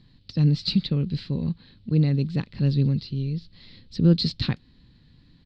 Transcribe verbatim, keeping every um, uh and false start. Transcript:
done this tutorial before, we know the exact colours we want to use. So we'll just type